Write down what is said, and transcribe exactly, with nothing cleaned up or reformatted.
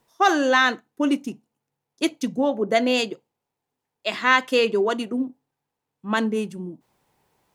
holland politique ƴetti goobu daneejo e haakeejo waɗi ɗum mandeeji mum.